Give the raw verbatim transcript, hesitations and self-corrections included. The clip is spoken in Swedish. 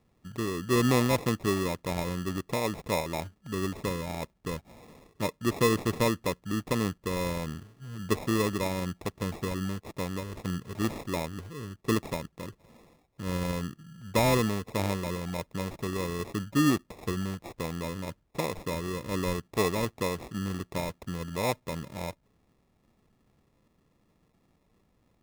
Det, det är många som tror att det här är en digital skala. Det vill säga att eh, ja, det säger sig självt att vi kan inte eh, besegra en potentiell motståndare som Ryssland eh, till exempel. Eh, däremot så handlar det om att man ska göra det för dyrt för motståndaren att ta Sverige eller påverka militärt med vapen att